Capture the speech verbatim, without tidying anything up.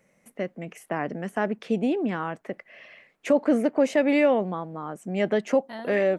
Hissetmek isterdim. Mesela bir kediyim ya artık. Çok hızlı koşabiliyor olmam lazım ya da çok Ha. e,